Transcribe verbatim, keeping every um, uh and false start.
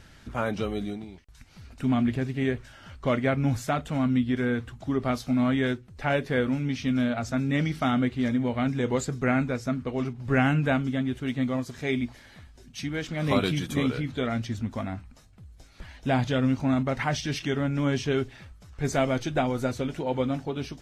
پنجاه میلیونی تو مملکتی که کارگر نهصد تومن میگیره تو کوره پسخونه‌های ته تهران میشینه، اصلا نمیفهمه که یعنی واقعا لباس برند، اصلا به قول برند هم میگن یه طوری که انگار مثلا خیلی چی بهش میگن نیتیو نیتیو دارن چیز میکنن، لهجه رو میخونن، بعد هشتش گرو نوشه، پسر بچه دوازده ساله تو آبادان خودشو